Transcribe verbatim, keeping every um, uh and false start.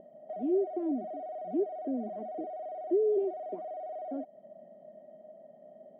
じゅうさんじじゅっぷん発普通列車